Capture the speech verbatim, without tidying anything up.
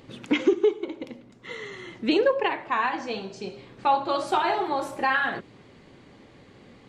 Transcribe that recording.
Vindo pra cá, gente, faltou só eu mostrar